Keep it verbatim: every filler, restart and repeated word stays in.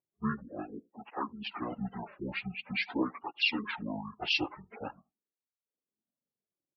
Meanwhile, the Titans gather their forces to strike at Sanctuary a second time.